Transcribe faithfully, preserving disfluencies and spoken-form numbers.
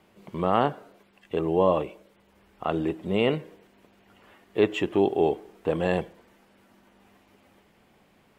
مع الواي على الاتنين اتش تو او. تمام.